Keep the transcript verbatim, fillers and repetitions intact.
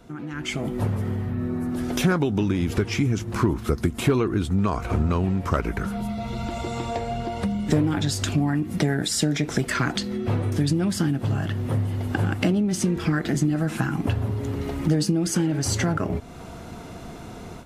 Not natural. Campbell believes that she has proof that the killer is not a known predator. They're not just torn, they're surgically cut. There's no sign of blood. Uh, any missing part is never found. There's no sign of a struggle.